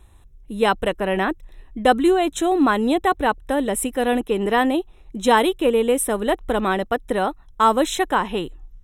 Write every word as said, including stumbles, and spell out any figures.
या प्रकरणात डब्ल्यूएचओ मान्यताप्राप्त लसीकरण केंद्राने जारी केलेले सवलत प्रमाणपत्र आवश्यक आहे.